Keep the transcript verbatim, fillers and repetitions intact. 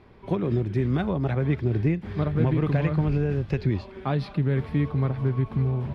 قولوا نور الدين ما ومرحبا بك نور الدين. مرحبا بكم. مبروك عليكم التتويج. عايشك يبارك فيك ومرحبا بكم.